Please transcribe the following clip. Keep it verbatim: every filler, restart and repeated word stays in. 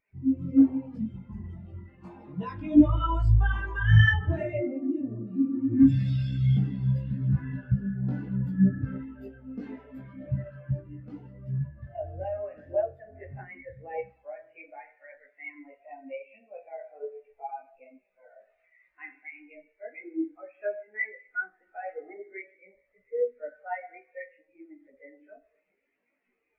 And I can always find my way with you. Hello and welcome to Science of Life, brought to you by Forever Family Foundation with our host, Bob Ginsberg. I'm Fran Ginsberg, and our show tonight is sponsored by the Windbridge Institute for Applied Research and Human Potential.